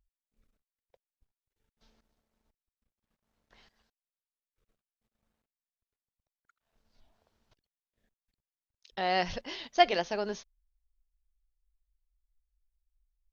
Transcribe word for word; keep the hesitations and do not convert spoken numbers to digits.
Eh, sai che la seconda